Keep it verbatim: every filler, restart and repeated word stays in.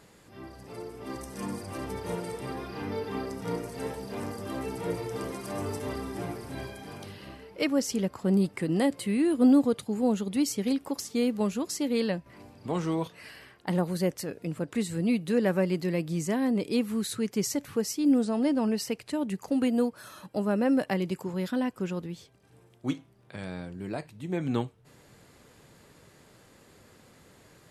Et voici la chronique Nature. Nous retrouvons aujourd'hui Cyril Coursier. Bonjour Cyril. Bonjour. Alors vous êtes une fois de plus venu de la vallée de la Guisane et vous souhaitez cette fois-ci nous emmener dans le secteur du Combéno. On va même aller découvrir un lac aujourd'hui. Oui, euh, le lac du même nom.